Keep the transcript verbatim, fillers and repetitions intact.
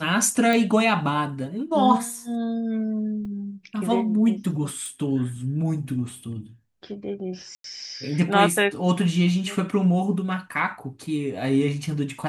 Astra e goiabada. Nossa, Hum, que tava muito delícia, gostoso, muito gostoso. que delícia. E depois, Nossa, outro dia a gente foi pro Morro do Macaco, que aí a gente andou de